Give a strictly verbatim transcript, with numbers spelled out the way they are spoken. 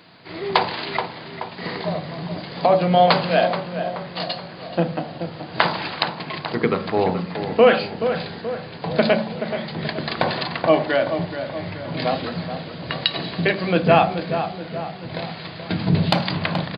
How's your mom with that? Look at the fall. Push! Push! Push! Oh crap! Oh crap! Oh crap! Hit from the top. From the top. From the top. From the top.